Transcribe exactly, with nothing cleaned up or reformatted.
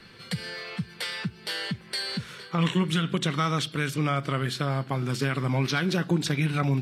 El club Gel Puigcerdà, després d'una travessa pel desert de molts anys, ha aconseguit remuntar